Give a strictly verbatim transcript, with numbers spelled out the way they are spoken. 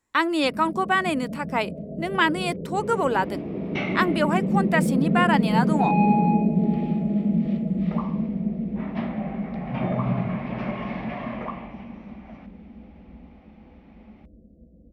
आंनि एकाउन्टखौ बानायनो थाखाय नों मानो एथ' गोबाव लादों? आं बेवहाय घन्टासेनि बारा नेना दङ!